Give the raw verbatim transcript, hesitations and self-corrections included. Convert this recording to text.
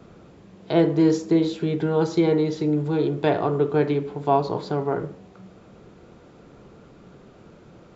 at this stage we do not see any significant impact on the credit profiles of sovereign